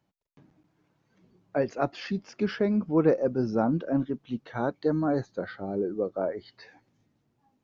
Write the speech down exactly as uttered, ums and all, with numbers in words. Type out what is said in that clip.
Als Abschiedsgeschenk wurde er besandt ein Replikat der Meisterschale überreicht.